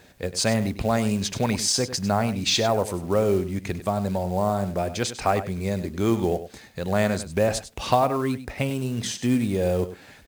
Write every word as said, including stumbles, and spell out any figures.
at Sandy Plains, twenty-six ninety Shallowford Road. You can find them online by just typing into Google Atlanta's best pottery painting studio.